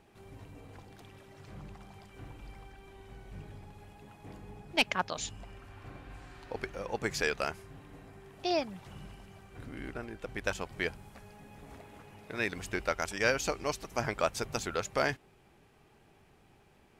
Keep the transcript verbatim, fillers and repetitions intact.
Ne katos. Opi, opiko se jotain? En. Kyllä niitä pitäisi oppia. Ja ne ilmestyy takaisin. Ja jos sä nostat vähän katsetta ylöspäin,